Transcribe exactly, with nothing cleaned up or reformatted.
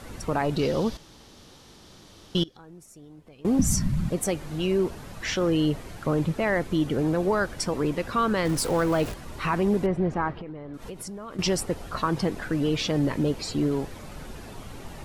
That's what I do. The unseen things. It's like you actually going to therapy, doing the work to read the comments, or like having the business acumen. It's not just the content creation that makes you